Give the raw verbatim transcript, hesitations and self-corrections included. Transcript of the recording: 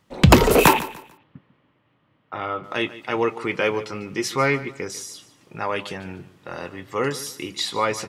Uh, I, I work with I button this way because now I can uh, reverse each swipe